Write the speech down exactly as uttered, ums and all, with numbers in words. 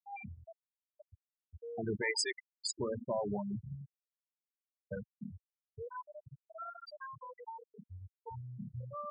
Under basic, square far one. Okay.